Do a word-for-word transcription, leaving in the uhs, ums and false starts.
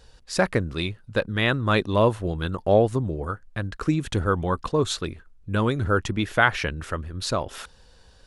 Secondly, that man might love woman all the more, and cleave to her more closely, knowing her to be fashioned from himself.